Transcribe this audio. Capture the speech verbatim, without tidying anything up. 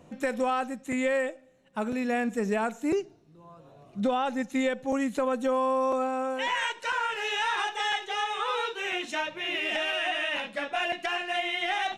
ते दुआ दी है, अगली लाइन ते ज़्यादती दुआ दी है। पूरी तवज्जो।